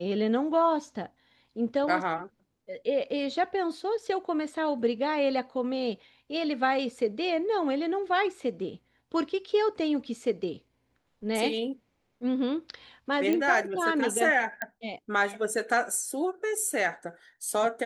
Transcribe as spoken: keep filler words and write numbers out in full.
Ele não gosta. Então, assim, Aham. e- e já pensou se eu começar a obrigar ele a comer, ele vai ceder? Não, ele não vai ceder. Por que que eu tenho que ceder, né? Sim, Uhum. Mas então verdade, tá, você tá amiga. certa. É, Mas você tá super certa. Só